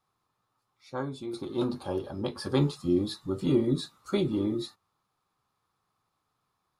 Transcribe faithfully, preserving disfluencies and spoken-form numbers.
Shows usually indicate a mix of interviews, reviews, previews.